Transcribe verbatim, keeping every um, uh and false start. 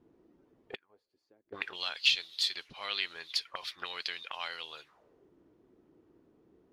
It was the second election to the Parliament of Northern Ireland.